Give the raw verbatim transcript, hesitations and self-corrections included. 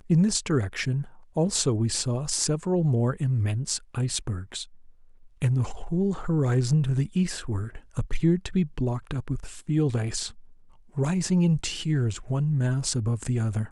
In this direction also we saw several more immense icebergs, and the whole horizon to the eastward appeared to be blocked up with field ice, rising in tiers one mass above the other.